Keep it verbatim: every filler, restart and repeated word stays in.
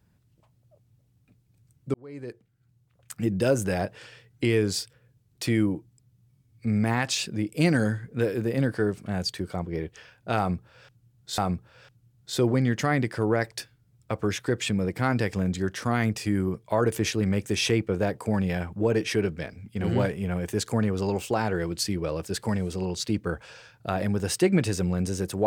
The way that it does that is to match the inner the, the inner curve. That's too complicated. Um, um, so when you're trying to correct a prescription with a contact lens, you're trying to artificially make the shape of that cornea what it should have been. You know, mm-hmm. what, you know, if this cornea was a little flatter, it would see well. If this cornea was a little steeper. Uh, and with astigmatism lenses, it's